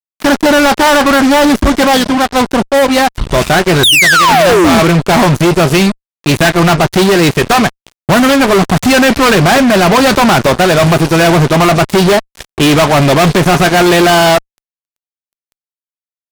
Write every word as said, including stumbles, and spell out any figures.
crecer en la cara por el gallo porque vaya, tengo una claustrofobia. Total, que resulta que abre un cajoncito así y saca una pastilla y le dice, tome. Bueno, venga, con las pastillas no hay problema, ¿eh? Me la voy a tomar. Total, le da un vasito de agua, se toma la pastilla y va cuando va a empezar a sacarle la...